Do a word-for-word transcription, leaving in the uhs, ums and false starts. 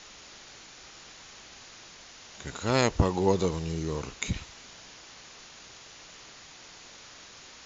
какая погода в нью йорке